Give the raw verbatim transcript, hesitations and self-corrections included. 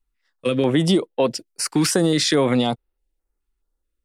lebo vidí od skúsenejšieho v nejakom